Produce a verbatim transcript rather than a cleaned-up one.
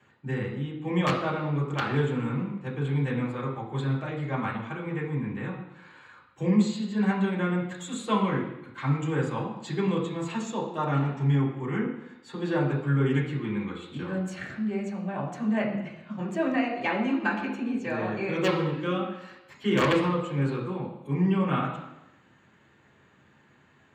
네, 이 봄이 왔다라는 것들을 알려주는 대표적인 대명사로 벚꽃이나 딸기가 많이 활용이 되고 있는데요. 봄 시즌 한정이라는 특수성을 강조해서 지금 놓치면 살 수 없다라는 구매 욕구를 소비자한테 불러일으키고 있는 것이죠. 이건 참 예, 정말 엄청난 엄청난 얄미운 마케팅이죠. 네, 예. 그러다 보니까 특히 여러 산업 중에서도 음료나